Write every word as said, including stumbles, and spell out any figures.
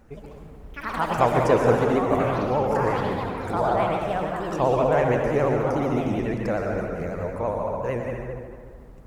เขาไปเจอคนที่ดีกว่าเขาได้ไปเที่ยวเขาได้ไปเที่ยวที่ดีๆด้วยกันอะไรอย่างเงี้ยเราก็ได้